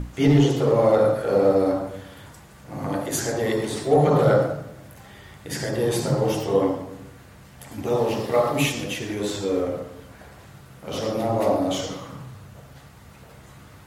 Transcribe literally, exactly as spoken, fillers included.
пережитого, э, э, исходя из опыта, исходя из того, что было уже пропущено через э, жернова наших